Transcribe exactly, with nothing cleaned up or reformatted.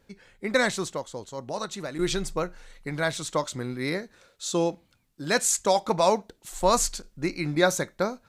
International stocks also, और बहुत अच्छी वैल्यूएशंस पर इंटरनेशनल स्टॉक्स मिल रही है. So let's talk about first the India sector.